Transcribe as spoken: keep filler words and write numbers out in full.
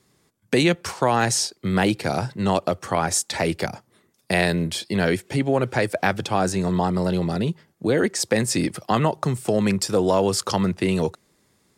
be a price maker, not a price taker. And, you know, if people want to pay for advertising on My Millennial Money, we're expensive. I'm not conforming to the lowest common thing or